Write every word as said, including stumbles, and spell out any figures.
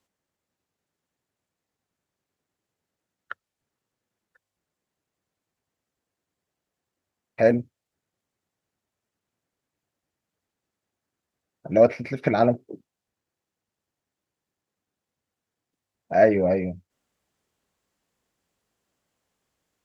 حلو. اللي هو تلف العالم كله. أيوه، أيوه.